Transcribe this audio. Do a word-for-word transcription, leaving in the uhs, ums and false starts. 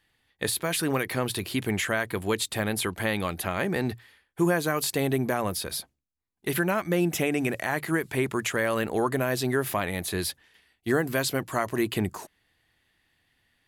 especially when it comes to keeping track of which tenants are paying on time and who has outstanding balances. If you're not maintaining an accurate paper trail and organizing your finances, your investment property can